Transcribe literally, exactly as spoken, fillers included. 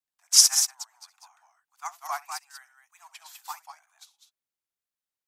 that sets Marines apart. With our fighting spirit, we don't just fight battles.